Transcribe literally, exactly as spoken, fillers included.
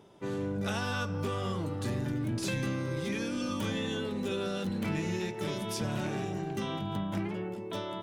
I bumped into you in the nick of time.